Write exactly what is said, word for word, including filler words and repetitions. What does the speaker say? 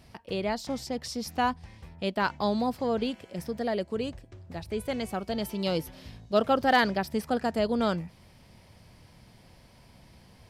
eraso sexista eta homofoborik ez dutela lekurik Gasteizen ez aurten ez inoiz. Gorka Urtaran, Gasteizko alkate, egunon.